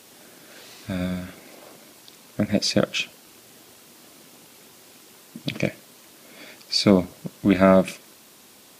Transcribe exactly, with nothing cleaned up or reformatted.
uh, and hit search. Okay, so we have